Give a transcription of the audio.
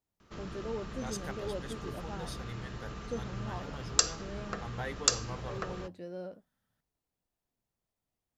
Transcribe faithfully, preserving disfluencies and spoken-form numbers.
我觉得我自己能给我自己的话就很好了，所以我我觉得